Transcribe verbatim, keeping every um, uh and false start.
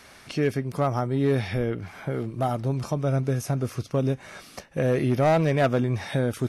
که فکر می‌کنم همه مردم میخوان برن برسن به فوتبال ایران. یعنی اولین